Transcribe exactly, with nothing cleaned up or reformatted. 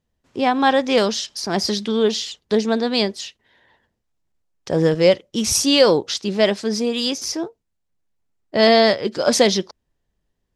e a amar a Deus. São essas duas, dois mandamentos. Estás a ver? E se eu estiver a fazer isso, ah, ou seja,